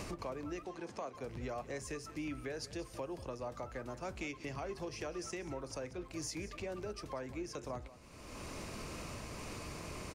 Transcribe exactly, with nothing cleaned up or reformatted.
कारिंदे को गिरफ्तार कर लिया। S S P waste Farrukh रजा का कहना था कि निहायत होशियारी से मोटरसाइकिल की सीट के अंदर छुपाई गई सत्रह